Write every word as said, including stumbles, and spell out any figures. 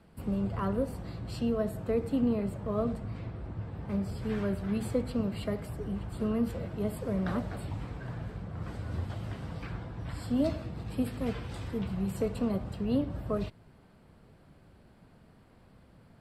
named Alice. She was thirteen years old and she was researching if sharks eat humans, yes or not. She, she started researching at three, four.